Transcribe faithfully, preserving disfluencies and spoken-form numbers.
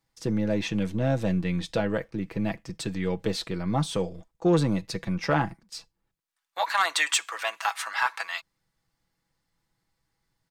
stimulation of nerve endings directly connected to the orbiscular muscle, causing it to contract. What can I do to prevent that from happening?